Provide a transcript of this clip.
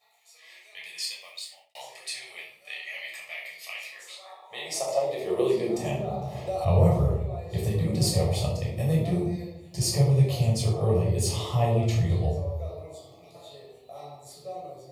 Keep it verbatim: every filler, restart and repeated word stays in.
Maybe they step on a small bump or two and they have you come back in five years. Maybe sometimes if you're really good at ten. However, if they do discover something, and they do discover the cancer early, it's highly treatable.